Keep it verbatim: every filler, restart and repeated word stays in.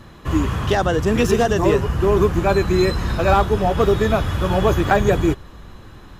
क्या बात है, जिंदगी सिखा देती है, दौड़ धूप सिखा देती है। अगर आपको मोहब्बत होती है ना तो मोहब्बत सिखाई नहीं जाती।